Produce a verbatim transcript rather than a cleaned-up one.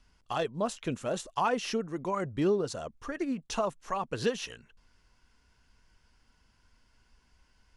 I must confess I should regard Bill as a pretty tough proposition.